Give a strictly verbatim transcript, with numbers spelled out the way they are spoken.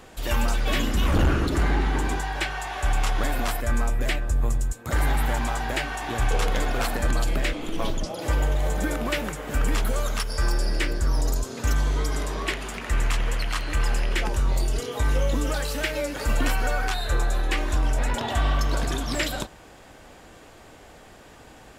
Step my back. Rats won't step my back. Uh, Purse won't step my back. Yeah, everybody step my back. Uh. Big money, big car. We my chain, we start.